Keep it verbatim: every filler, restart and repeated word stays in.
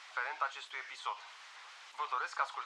aferent acestui episod. Vă doresc ascultare.